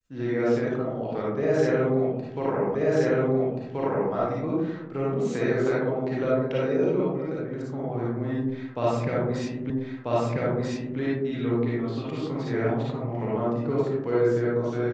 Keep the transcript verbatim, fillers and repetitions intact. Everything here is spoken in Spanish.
Llegué a hacer como, traté de hacer algo como tipo, ro- traté de hacer algo como tipo romántico, pero no sé, o sea, como que la mentalidad del hombre también es como de muy básica, muy simple, básica, muy simple, y lo que nosotros consideramos como románticos, que puede ser, no sé,